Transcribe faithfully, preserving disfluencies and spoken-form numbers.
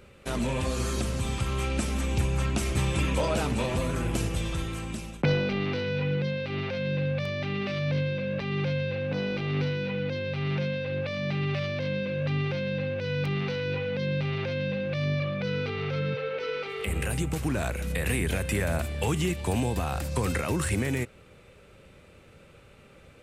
Amor, por amor. En Radio Popular, Herri Irratia, Oye Cómo Va, con Raúl Jiménez.